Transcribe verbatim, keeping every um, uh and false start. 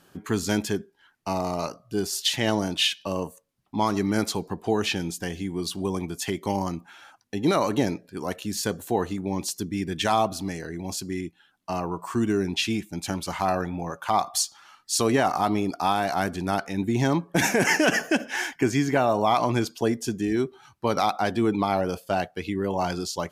presented uh, this challenge of monumental proportions that he was willing to take on. And, you know, again, like he said before, he wants to be the jobs mayor. He wants to be a recruiter in chief in terms of hiring more cops. So, yeah, I mean, I, I do not envy him because he's got a lot on his plate to do. But I, I do admire the fact that he realizes, like,